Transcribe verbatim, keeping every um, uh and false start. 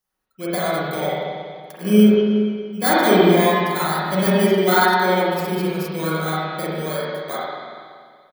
without a goal. You, that's a long time. And then these last day of teaching was going on, then you're like, wow.